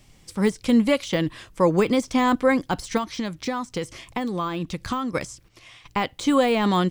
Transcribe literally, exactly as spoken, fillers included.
for his conviction for witness tampering, obstruction of justice, and lying to Congress. At two a.m. on